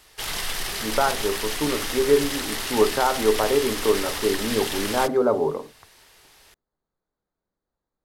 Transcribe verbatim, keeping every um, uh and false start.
Mi parve opportuno chiedergli il suo savio parere intorno a quel mio culinario lavoro.